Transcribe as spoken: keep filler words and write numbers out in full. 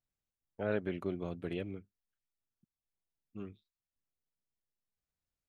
अरे बिल्कुल, बहुत बढ़िया। मैं हम्म